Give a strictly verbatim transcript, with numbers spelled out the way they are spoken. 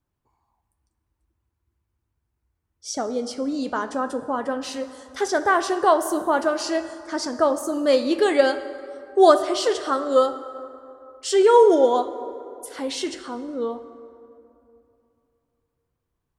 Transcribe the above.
小燕秋一把抓住化妆师，她想大声告诉化妆师，她想告诉每一个人，我才是嫦娥，只有我才是嫦娥。